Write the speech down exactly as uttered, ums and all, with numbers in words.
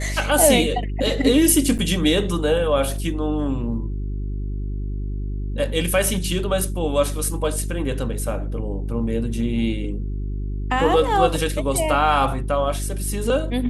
Assim, É, é- esse tipo de medo, né? Eu acho que não. É, ele faz sentido, mas, pô, eu acho que você não pode se prender também, sabe? Pelo, pelo medo de. Pô, ah, não é não, não é do com jeito que eu certeza. gostava e tal. Eu acho que você precisa